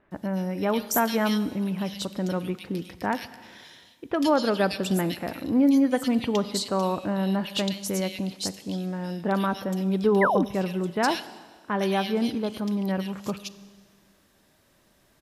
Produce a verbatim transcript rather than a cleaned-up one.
Ja ustawiam, Michał potem robi klik, tak? I to była droga przez mękę. Nie, nie zakończyło się to na szczęście jakimś takim dramatem i nie było ofiar w ludziach, ale ja wiem, ile to mnie nerwów kosztuje.